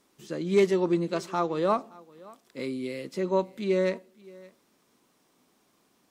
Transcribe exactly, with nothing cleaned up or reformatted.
자, 이의 제곱이니까 사고요. A의 제곱, B의